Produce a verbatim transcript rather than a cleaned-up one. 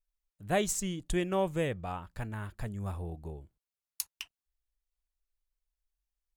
Thaici twi Novemba kana kanyua hongo.